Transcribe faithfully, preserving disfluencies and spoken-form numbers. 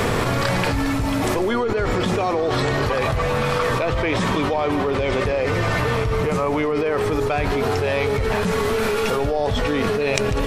So we were there for Scott Olson today. That's basically why we were there today. You know, we were there for the banking thing, or the Wall Street thing.